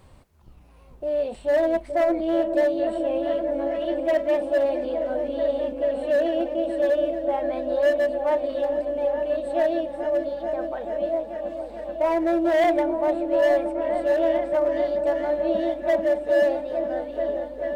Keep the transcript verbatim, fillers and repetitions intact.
Шейк солітає, шейк, но вік де веселі, но вік, шейк, шейк, пеменєлеш по-лінськи, шейк солітя по-шведськи, пеменєлем по-шведськи, шейк солітя, но вік де веселі, но вік.